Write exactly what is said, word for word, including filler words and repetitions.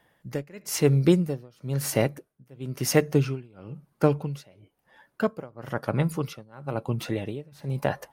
Decret cent vint de dos mil set, de vint-i-set de juliol, del Consell, que aprova el Reglament Funcional de la Conselleria de Sanitat.